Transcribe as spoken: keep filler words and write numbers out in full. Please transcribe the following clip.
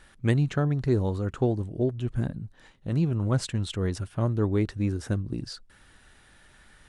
Many charming tales are told of old Japan, and even Western stories have found their way to these assemblies.